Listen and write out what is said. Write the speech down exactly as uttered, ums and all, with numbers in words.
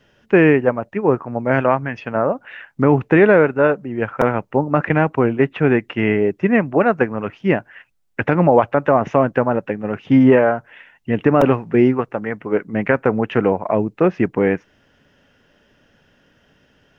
Bastante llamativo, como me lo has mencionado. Me gustaría, la verdad, vi- viajar a Japón, más que nada por el hecho de que tienen buena tecnología. Están como bastante avanzados en el tema de la tecnología y el tema de los vehículos también, porque me encantan mucho los autos y pues